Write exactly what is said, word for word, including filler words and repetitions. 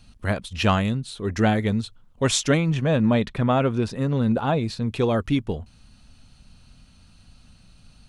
Perhaps giants or dragons or strange men might come out of this inland ice and kill our people.